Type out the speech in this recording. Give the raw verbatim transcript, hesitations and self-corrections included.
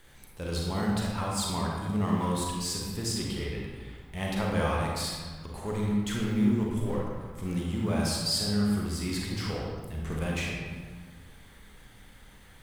that has learned to outsmart even our most sophisticated antibiotics, according to a new report from the U S Center for Disease Control and Prevention.